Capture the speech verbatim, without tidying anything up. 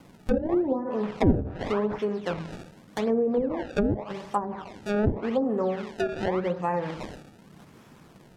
Even one in two show symptoms, and the remaining eight and five even know they carry the virus.